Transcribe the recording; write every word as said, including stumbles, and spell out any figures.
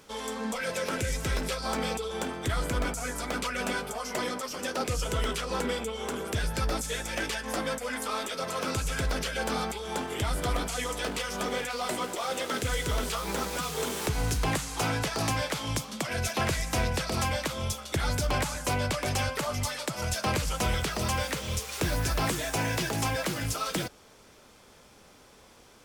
Полетели листья телами, грязными пальцами полетит дрожь мою душу недоношенную телами. Здесь на доске перенесцами пульса недопродолатели точили табу. Я скоро даю тебе, что велела судьба, негодяйка, сам как набу. Полетели полетели листья телами, грязными пальцами полетит дрожь мою душу недоношенную телами. Здесь на доске перенесцами пульса.